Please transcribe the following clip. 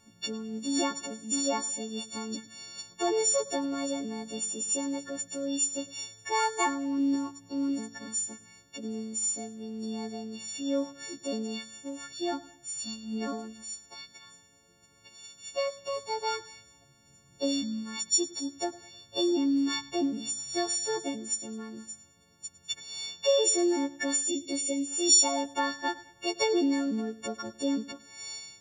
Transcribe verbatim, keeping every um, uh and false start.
Un día podía seguir dando. Por eso tomaron la decisión de construirse cada uno una casa. Prince venía de refugio, de refugio, señor Estacas. El más chiquito, el más perezoso de los hermanos. Hizo una casita sencilla de paja que terminó en muy poco tiempo.